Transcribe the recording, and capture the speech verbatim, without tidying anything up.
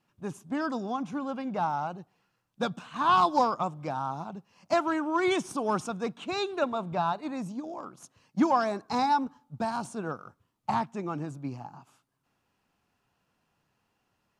the Spirit of the one true living God, the power of God, every resource of the kingdom of God, it is yours. You are an ambassador acting on his behalf.